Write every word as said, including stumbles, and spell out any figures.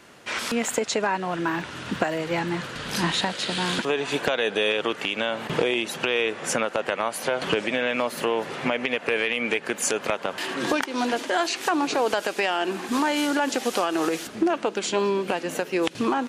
Este ceva normal, părerea mea, așa ceva. Verificare de rutină, îi spre sănătatea noastră, spre binele nostru, mai bine prevenim decât să tratăm. Ultima dată, aș, cam așa o dată pe an, mai la începutul anului, dar totuși îmi place să fiu.